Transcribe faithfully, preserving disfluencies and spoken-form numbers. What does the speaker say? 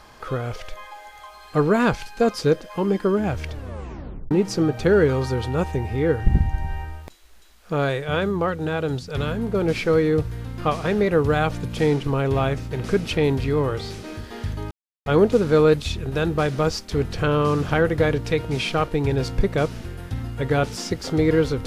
Craft. A raft! That's it! I'll make a raft. I need some materials. There's nothing here. Hi, I'm Martin Adams, and I'm going to show you how I made a raft that changed my life and could change yours. I went to the village and then by bus to a town, hired a guy to take me shopping in his pickup. I got six meters of